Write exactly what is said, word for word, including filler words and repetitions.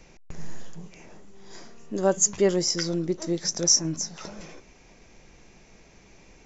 двадцать первый сезон битвы экстрасенсов